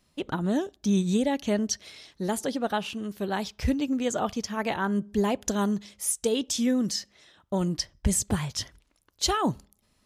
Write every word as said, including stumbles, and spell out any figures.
Hebamme, die jeder kennt. Lasst euch überraschen, vielleicht kündigen wir es auch die Tage an. Bleibt dran, stay tuned und bis bald. Ciao!